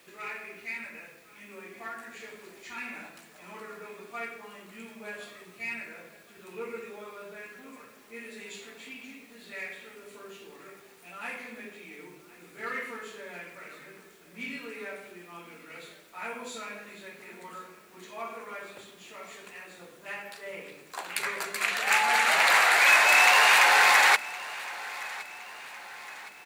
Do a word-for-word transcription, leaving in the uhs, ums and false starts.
to drive in Canada into a partnership with China in order to build a pipeline due west in Canada to deliver the oil at Vancouver. It is a strategic disaster of the first order, and I commit to you, the very first day I'm president, immediately after the inaugural address, I will sign an executive order which authorizes construction as of that day.